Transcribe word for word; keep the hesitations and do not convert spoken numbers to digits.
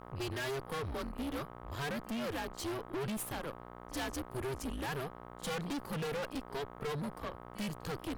ବିନାୟକ ମନ୍ଦିର ଭାରତୀୟ ରାଜ୍ୟ ଓଡ଼ିଶାର ଯାଜପୁର ଜିଲ୍ଲାର ଚଣ୍ଡିଖୋଲର ଏକ ପ୍ରମୁଖ ତୀର୍ଥକ୍ଷେତ୍ର।